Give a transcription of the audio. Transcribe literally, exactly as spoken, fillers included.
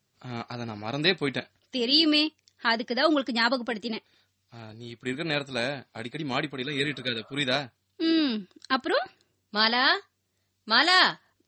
அத நான் மறந்தே போயிட்டேன். தெரியுமே, அதுக்குதான் உங்களுக்கு ஞாபகப்படுத்தினேன். நீ இப்படி இருக்கிற நேரத்துல அடிக்கடி மாடிப்படியில ஏறிட்டு இருக்காத, புரியுதா? ம். அப்புறம் மாலா மாலா